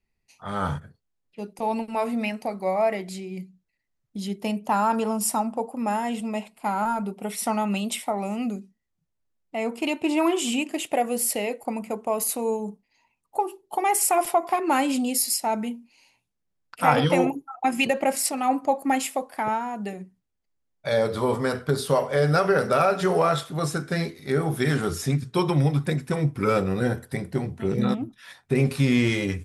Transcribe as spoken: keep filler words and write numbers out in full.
Ah, que eu tô num movimento agora de, de tentar me lançar um pouco mais no mercado, profissionalmente falando. É, eu queria pedir umas dicas para você, como que eu posso co- começar a focar mais nisso, sabe? ah, Quero ter uma, eu, uma vida profissional um pouco mais focada. é, o desenvolvimento pessoal. É, na verdade, eu acho que você tem, eu vejo assim que todo mundo tem que ter um plano, né? Que tem que ter um plano, Uhum. tem que